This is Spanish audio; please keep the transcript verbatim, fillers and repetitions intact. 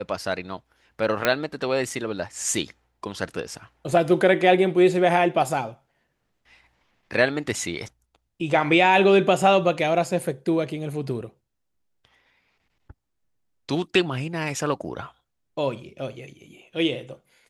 pasar y no. Pero realmente te voy a decir la verdad, sí, con certeza. O sea, ¿tú crees que alguien pudiese viajar al pasado Realmente sí. Es- y cambiar algo del pasado para que ahora se efectúe aquí en el futuro? ¿Tú te imaginas esa locura? Oye, oye, oye, oye, oye esto.